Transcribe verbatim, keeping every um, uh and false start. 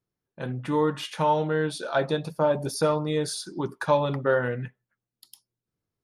and George Chalmers identified the Celneus with Cullen Burn.